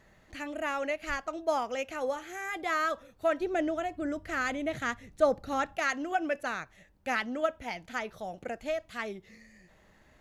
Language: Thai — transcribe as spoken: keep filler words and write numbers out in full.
ทางเรานะคะต้องบอกเลยค่ะว่าห้าดาวคนที่มานวดให้คุณลูกค้านี่นะคะจบคอร์สการนวดมาจากการนวดแผนไทยของประเทศไทย